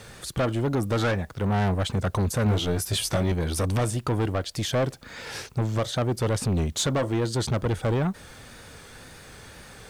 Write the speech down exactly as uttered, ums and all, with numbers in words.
z prawdziwego zdarzenia, które mają właśnie taką cenę, że jesteś w stanie, wiesz, za dwa ziko wyrwać t-shirt, no w Warszawie coraz mniej. Trzeba wyjeżdżać na peryferia?